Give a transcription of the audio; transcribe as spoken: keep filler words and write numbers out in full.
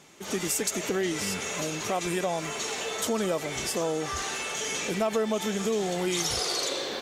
fifty to sixty threes and probably hit on twenty of them. So there's not very much we can do when we